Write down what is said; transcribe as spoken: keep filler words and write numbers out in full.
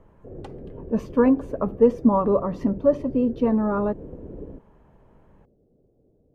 The strengths of this model are simplicity, generality,